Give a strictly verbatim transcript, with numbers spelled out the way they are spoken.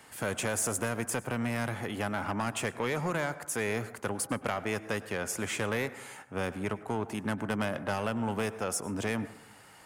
V ČSSD vicepremiér Jan Hamáček. O jeho reakci, kterou jsme právě teď slyšeli, ve výroku týdne budeme dále mluvit s Ondřejem